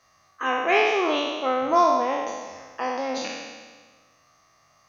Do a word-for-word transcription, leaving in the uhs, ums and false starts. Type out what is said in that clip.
I raised me for a moment, and then